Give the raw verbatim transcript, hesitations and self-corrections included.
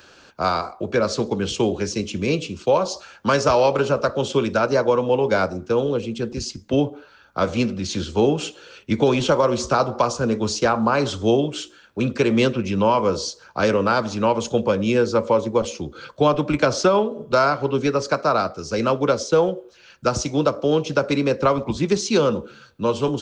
A operação começou recentemente em Foz, mas a obra já está consolidada e agora homologada. Então, a gente antecipou a vinda desses voos e, com isso, agora o Estado passa a negociar mais voos, o incremento de novas aeronaves e novas companhias a Foz do Iguaçu. Com a duplicação da rodovia das Cataratas, a inauguração da segunda ponte da perimetral, inclusive esse ano, nós vamos